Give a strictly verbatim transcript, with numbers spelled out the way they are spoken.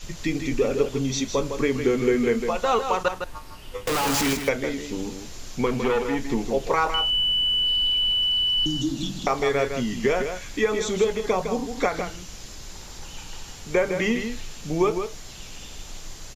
tidak ada penyisipan frame dan lain-lain. Padahal pada menampilkan itu, menjawab itu, operator kamera tiga yang sudah dikabulkan dan dibuat